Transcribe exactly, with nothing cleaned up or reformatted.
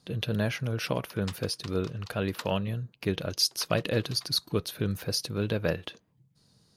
Das International Short Film Festival in Kalifornien gilt als zweitältestes Kurzfilmfestival der Welt.